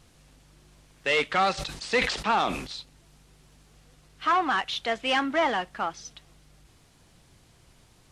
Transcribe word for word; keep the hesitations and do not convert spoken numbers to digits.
They cost six pounds. How much does the umbrella cost?